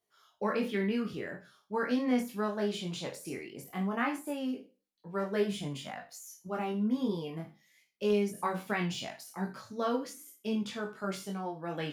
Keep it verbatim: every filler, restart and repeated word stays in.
Or if you're new here, we're in this relationship series. And when I say relationships, what I mean is our friendships, our close interpersonal relationships.